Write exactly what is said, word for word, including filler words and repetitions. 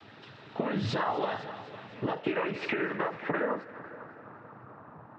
Gonzalez, lateral esquerda, Fred.